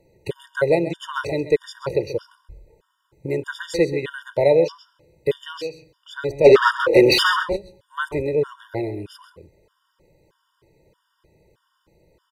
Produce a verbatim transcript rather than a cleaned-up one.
que le han dicho a la gente que se hace el sol. Mientras hay seis millones de parados, ellos están llevando en sueldos más dinero de lo que ganan en sueldo.